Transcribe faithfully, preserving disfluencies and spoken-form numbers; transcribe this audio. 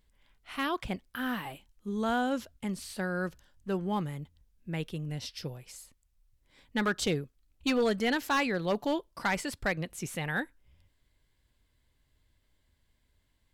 How can I love and serve the woman making this choice? Number two, you will identify your local crisis pregnancy center.